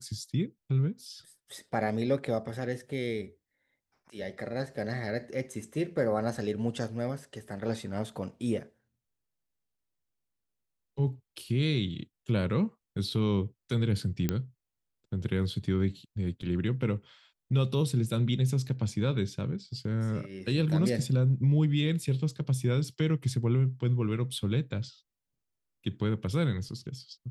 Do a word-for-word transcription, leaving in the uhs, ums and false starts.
existir, tal vez. Pues, para mí lo que va a pasar es que sí, hay carreras que van a dejar de existir, pero van a salir muchas nuevas que están relacionadas con I A. Ok, claro, eso tendría sentido. Tendría un sentido de, equi- de equilibrio, pero no a todos se les dan bien esas capacidades, ¿sabes? O sea, Sí, hay sí, algunos que se también. le dan muy bien ciertas capacidades, pero que se vuelven, pueden volver obsoletas. ¿Qué puede pasar en esos casos?